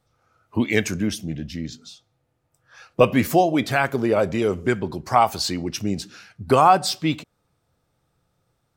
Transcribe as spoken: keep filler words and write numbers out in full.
who introduced me to Jesus. But before we tackle the idea of biblical prophecy, which means God speaking